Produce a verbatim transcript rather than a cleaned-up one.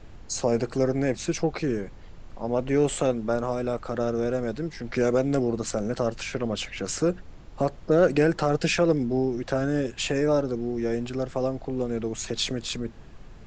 Saydıklarının hepsi çok iyi. Ama diyorsan ben hala karar veremedim. Çünkü ya ben de burada seninle tartışırım açıkçası. Hatta gel tartışalım. Bu bir tane şey vardı. Bu yayıncılar falan kullanıyordu. Bu seçme